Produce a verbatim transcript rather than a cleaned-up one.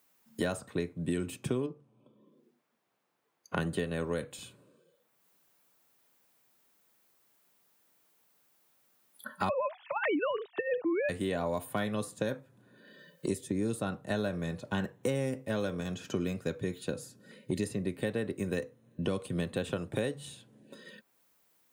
just click Build Tool and Generate. Here, our final step is to use an element, an A element, to link the pictures. It is indicated in the documentation page.